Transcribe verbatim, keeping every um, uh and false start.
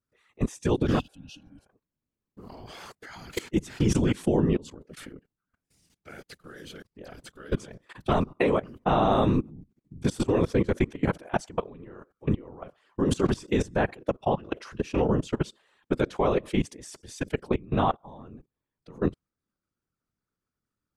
and still did not finish anything. Oh, God. It's easily four meals worth of food. That's crazy. Yeah, that's crazy. Um, anyway, um, this is one of the things I think that you have to ask about when you're when you arrive. Room service is back at the Poly, like traditional room service, but the Twilight Feast is specifically not on the room.